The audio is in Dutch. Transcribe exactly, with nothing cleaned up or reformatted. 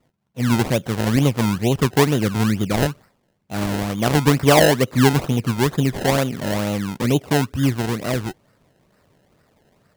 om die wedstrijd te gaan winnen, om voor te komen. Dat hebben we niet gedaan. Uh, maar ik denk wel dat die jongens gemotiveerd genoeg zijn. Uh, en ook gewoon puur voor hun eigen